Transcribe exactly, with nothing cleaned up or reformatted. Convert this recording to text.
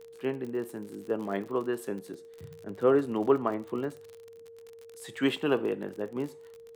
trained in their senses, they are mindful of their senses. And third is noble mindfulness, situational awareness. That means